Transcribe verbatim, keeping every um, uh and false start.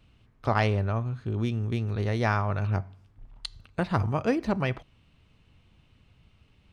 ไกลเนาะก็คือวิ่งวิ่งระยะยาวนะครับแล้วถามว่าเอ้ยทำไม